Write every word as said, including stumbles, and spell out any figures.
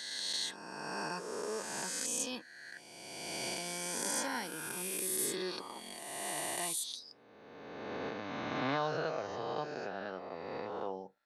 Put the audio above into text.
大好き。